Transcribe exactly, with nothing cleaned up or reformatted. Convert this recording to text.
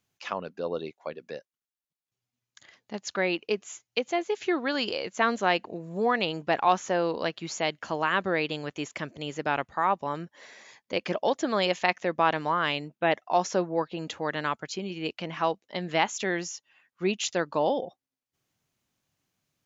accountability quite a bit. That's great. It's it's as if you're really, it sounds like warning, but also, like you said, collaborating with these companies about a problem that could ultimately affect their bottom line, but also working toward an opportunity that can help investors reach their goal.